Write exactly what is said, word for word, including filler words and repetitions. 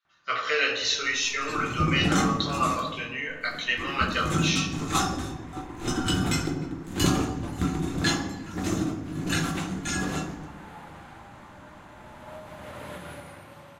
Après la dissolution, le domaine a un temps appartenu à Clément Metternich.